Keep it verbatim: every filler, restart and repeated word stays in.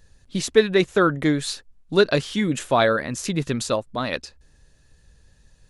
He spitted a third goose, lit a huge fire, and seated himself by it.